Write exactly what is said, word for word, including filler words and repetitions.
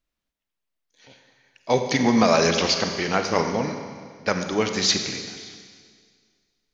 Ha obtingut medalles als Campionats del món d'ambdues disciplines.